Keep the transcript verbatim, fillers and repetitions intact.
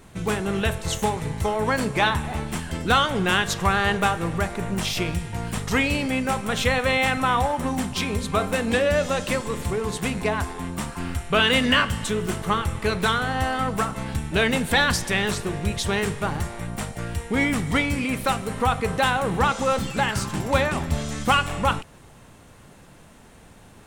When I left this foreign, foreign guy, long nights crying by the record machine, dreaming of my Chevy and my old blue jeans, but they never killed the thrills we got. Burning up to the Crocodile Rock, learning fast as the weeks went by. We really thought the Crocodile Rock would last. Well, Croc Rock